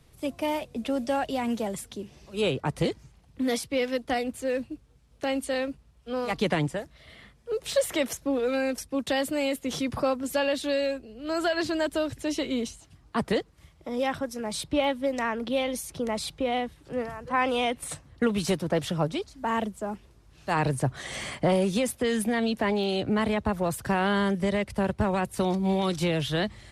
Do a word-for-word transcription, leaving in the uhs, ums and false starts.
Muzykę, judo i angielski. Ojej, a ty? Na śpiewy, tańce, tańce. No, jakie tańce? No, wszystkie współ, współczesne, jest i hip-hop, zależy, no, zależy na co chce się iść. A ty? Ja chodzę na śpiewy, na angielski, na śpiew, na taniec. Lubicie tutaj przychodzić? Bardzo. Bardzo. Jest z nami pani Maria Pawłowska, dyrektor Pałacu Młodzieży.